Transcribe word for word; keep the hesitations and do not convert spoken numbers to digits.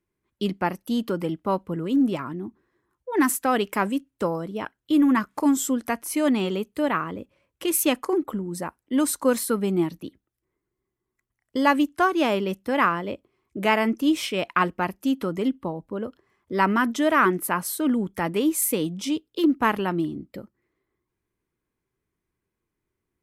il Partito del Popolo Indiano, una storica vittoria in una consultazione elettorale che si è conclusa lo scorso venerdì. La vittoria elettorale garantisce al Partito del Popolo la maggioranza assoluta dei seggi in Parlamento.